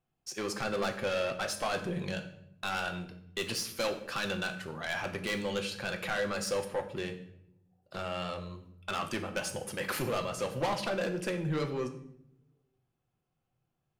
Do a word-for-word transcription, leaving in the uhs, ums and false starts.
it was kind of like a, I started doing it and it just felt kind of natural, right? I had the game knowledge to kind of carry myself properly, um, and I'll do my best not to make a fool out of myself whilst trying to entertain whoever was